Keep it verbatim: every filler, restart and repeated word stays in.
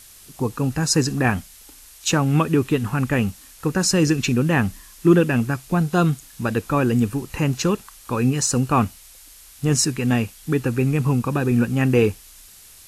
của công tác xây dựng Đảng. Trong mọi điều kiện hoàn cảnh, công tác xây dựng chỉnh đốn Đảng luôn được Đảng ta quan tâm và được coi là nhiệm vụ then chốt có ý nghĩa sống còn. Nhân sự kiện này, biên tập viên Nghiêm Hùng có bài bình luận nhan đề